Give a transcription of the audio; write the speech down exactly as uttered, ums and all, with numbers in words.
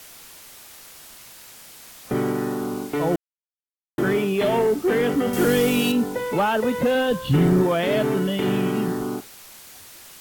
Oh, tree, oh Christmas tree, why do we touch you at the knee?